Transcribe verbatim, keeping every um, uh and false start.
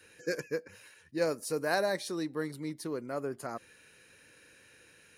Yeah, so that actually brings me to another topic.